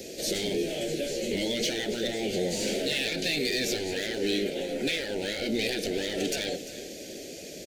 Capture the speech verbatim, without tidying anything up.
So, what y'all bring on for? Yeah, I think it's a rivalry. Not a rivalry. I mean, it has a rivalry type